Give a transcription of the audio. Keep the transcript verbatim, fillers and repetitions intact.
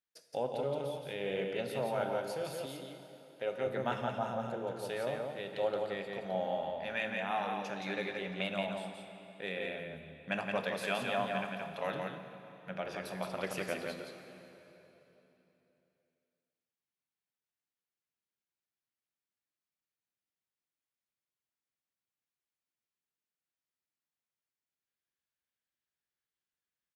Otros, eh, pienso, bueno, el boxeo sí, pero creo que más, más, más, más que el boxeo, eh, todo lo que es como M M A o lucha libre que tiene menos, eh, menos protección, digamos, menos control, me parece que son bastante exigentes.